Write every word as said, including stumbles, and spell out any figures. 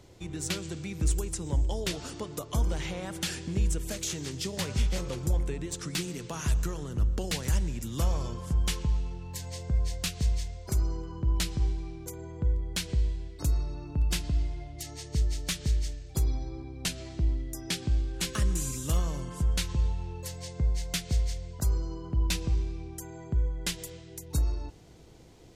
He deserves to be this way till I'm old, but the other half needs affection and joy, and the warmth that is created by a girl and a boy. I need love. I need love.